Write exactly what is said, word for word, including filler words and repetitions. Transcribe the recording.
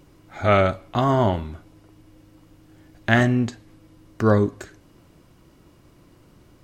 her arm and broke